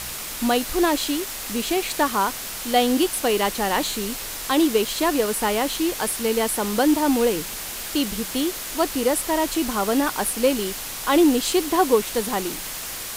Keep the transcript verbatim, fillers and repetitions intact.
मैथुनाशी, विशेषतः लैंगिक स्वैराचाराशी आणि वेश्याव्यवसायाशी असलेल्या संबंधामुळे ती भीती व तिरस्काराची भावना असलेली आणि निषिद्ध गोष्ट झाली.